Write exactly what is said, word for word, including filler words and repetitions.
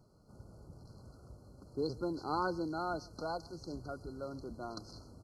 They spend hours and hours practicing how to learn to dance.